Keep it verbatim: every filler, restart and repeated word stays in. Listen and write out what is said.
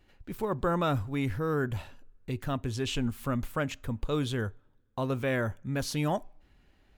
Before Burma, we heard a composition from French composer Olivier Messiaen.